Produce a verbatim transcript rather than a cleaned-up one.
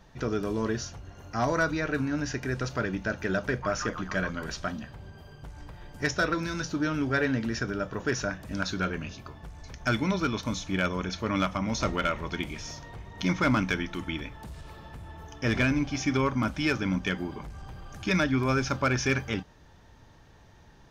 de Dolores, ahora había reuniones secretas para evitar que la Pepa se aplicara en Nueva España. Estas reuniones tuvieron lugar en la iglesia de la Profesa, en la Ciudad de México. Algunos de los conspiradores fueron la famosa Güera Rodríguez, quien fue amante de Iturbide, el gran inquisidor Matías de Monteagudo, quien ayudó a desaparecer el